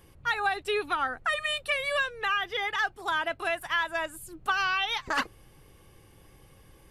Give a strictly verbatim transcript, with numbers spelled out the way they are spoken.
I went too far. I mean, can you imagine a platypus as a spy?